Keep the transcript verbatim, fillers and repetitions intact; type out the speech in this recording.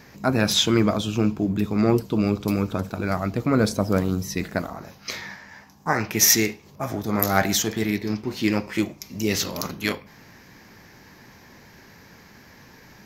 Adesso mi baso su un pubblico molto molto molto altalenante, come lo è stato all'inizio del canale, anche se ha avuto magari i suoi periodi un pochino più di esordio.